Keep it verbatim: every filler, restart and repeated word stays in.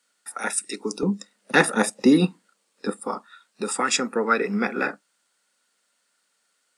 f equal to f f t, the, fu the function provided in MATLAB,